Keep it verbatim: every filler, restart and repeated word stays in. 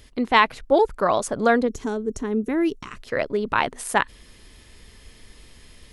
In fact, both girls had learned to tell the time very accurately by the sun.